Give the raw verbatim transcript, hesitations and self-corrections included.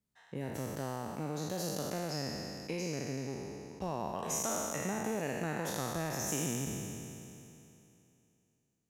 Ja tota, mä tässä ottaa tällaisen esimerkin niinku Paalista. Et mä tiedän, että mä en koskaan pääse siihen